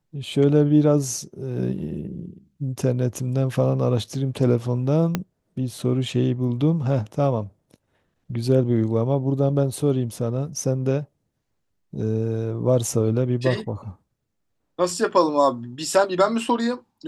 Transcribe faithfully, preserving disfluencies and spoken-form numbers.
Şöyle biraz e, internetimden falan araştırayım telefondan. Bir soru şeyi buldum. Heh, tamam. Güzel bir uygulama. Buradan ben sorayım sana. Sen de e, varsa öyle bir bak Şey bakalım. nasıl yapalım abi? Bir sen bir ben mi sorayım?